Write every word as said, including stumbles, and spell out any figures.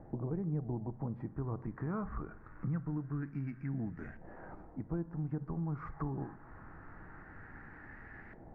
Говоря, не было бы Понтия Пилата и Каиафы, не было бы и Иуды. И поэтому я думаю, что